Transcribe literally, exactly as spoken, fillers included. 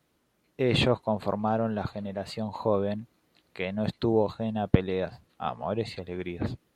Ellos conformaron la generación joven que no estuvo ajena a peleas, amores y alegrías.